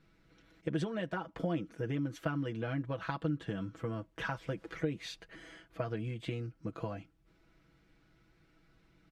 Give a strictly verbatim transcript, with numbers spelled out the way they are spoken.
It was only at that point that Eamon's family learned what happened to him from a Catholic priest, Father Eugene McCoy.